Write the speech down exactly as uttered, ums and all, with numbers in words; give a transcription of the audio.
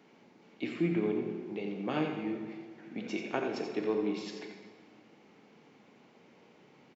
If we don't, then in my view, we take unacceptable risks.